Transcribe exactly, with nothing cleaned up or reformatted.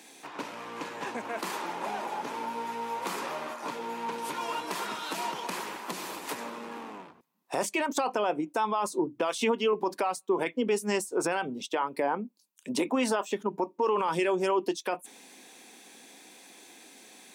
Hezký den, přátelé, vítám vás u dalšího dílu podcastu Hackni Business s Janem Měšťánkem. Děkuji za všechnu podporu na hero hero tečka